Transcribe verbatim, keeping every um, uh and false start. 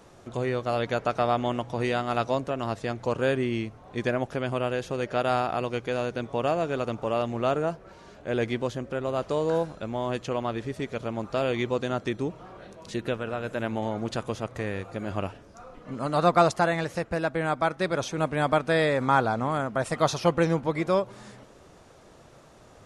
Cogido, cada vez que atacábamos nos cogían a la contra, nos hacían correr y, y tenemos que mejorar eso de cara a lo que queda de temporada, que la temporada es muy larga. El equipo siempre lo da todo, hemos hecho lo más difícil, que es remontar, el equipo tiene actitud, sí que es verdad que tenemos muchas cosas que, que mejorar. No, no ha tocado estar en el césped en la primera parte, pero sí una primera parte mala, ¿no? Me parece que os ha sorprendido un poquito